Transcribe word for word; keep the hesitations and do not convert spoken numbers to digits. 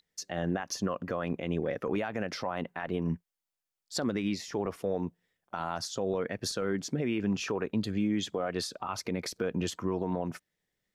and that's not going anywhere. But we are going to try and add in some of these shorter form uh, solo episodes, maybe even shorter interviews where I just ask an expert and just grill them on